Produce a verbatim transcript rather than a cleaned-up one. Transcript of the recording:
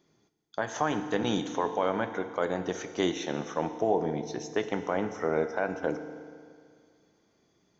I find the need for biometric identification from P O V images taken by infrared handheld